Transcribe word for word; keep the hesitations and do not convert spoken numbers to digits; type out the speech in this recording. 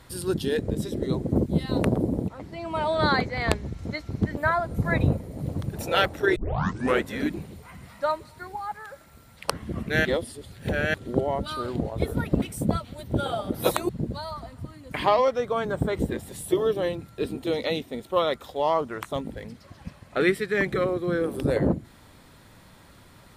This is legit. This is real. Yeah. I'm seeing with my own eyes, and this does not look pretty. It's not pretty, my dude. Dumpster water? Nah. Yes. Water, well, water. It's like mixed up with the sewer. Well, including the sewer. How are they going to fix this? The sewers aren't, isn't doing anything. It's probably like clogged or something. At least it didn't go all the way over there.